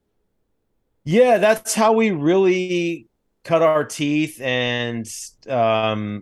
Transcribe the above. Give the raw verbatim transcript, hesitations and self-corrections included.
Yeah, that's how we really cut our teeth and um,